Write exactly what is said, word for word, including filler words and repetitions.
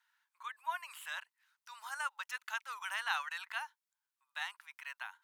Good morning sir. तुम्हाला बचत खातं उघडायला आवडेल का? बँक विक्रेता.